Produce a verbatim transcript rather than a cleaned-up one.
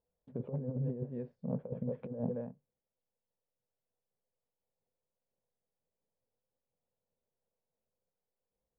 بتروح للفي اس، ما فيهاش مشكلة يعني.